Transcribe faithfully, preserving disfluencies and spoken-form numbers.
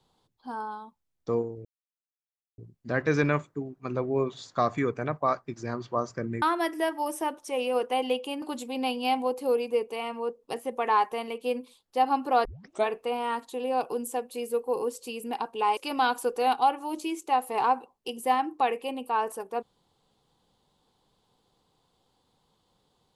हाँ। तो that is enough to, मतलब वो काफी होता है ना पा, एग्जाम्स पास करने। हाँ मतलब वो सब चाहिए होता है, लेकिन कुछ भी नहीं है, वो थ्योरी देते हैं, वो ऐसे पढ़ाते हैं, लेकिन जब हम प्रोजेक्ट करते हैं एक्चुअली और उन सब चीजों को उस चीज में अप्लाई के मार्क्स होते हैं, और वो चीज टफ है, आप एग्जाम पढ़ के निकाल सकते हो।